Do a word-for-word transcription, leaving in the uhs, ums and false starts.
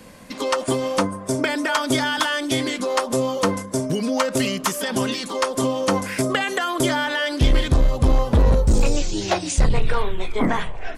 Coco, bend down, girl, and give me go go. Bumu e piti se moli coco. Bend down, girl, and give me go go go. And if you hear this song, I go make the back.